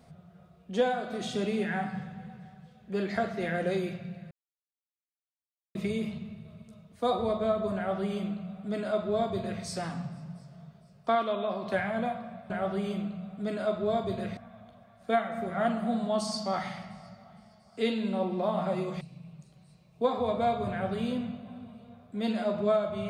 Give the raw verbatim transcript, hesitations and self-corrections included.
جاءت الشريعة بالحث عليه فيه، فهو باب عظيم من أبواب الإحسان. قال الله تعالى: عظيم من أبواب الإحسان فاعف عنهم واصفح إن الله يحب. وهو باب عظيم من أبواب